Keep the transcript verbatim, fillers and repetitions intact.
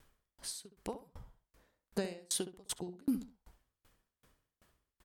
Suppå. Det er Suppåskogen.